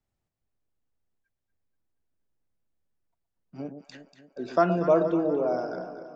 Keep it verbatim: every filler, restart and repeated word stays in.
مم. الفن برضو